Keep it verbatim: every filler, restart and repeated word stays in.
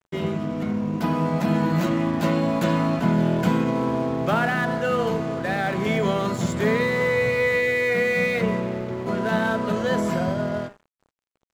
But I know that he won't stay without Melissa.